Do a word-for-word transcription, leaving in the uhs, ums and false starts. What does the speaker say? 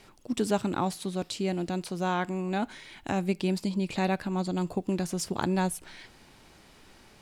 gute Sachen auszusortieren und dann zu sagen, ne, äh, wir geben es nicht in die Kleiderkammer, sondern gucken, dass es woanders